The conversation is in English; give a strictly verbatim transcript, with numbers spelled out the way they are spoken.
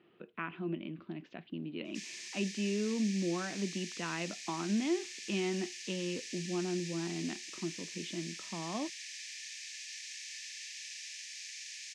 at home and in clinic stuff you can be doing. I do more of a deep dive on this in a one-on-one consultation call.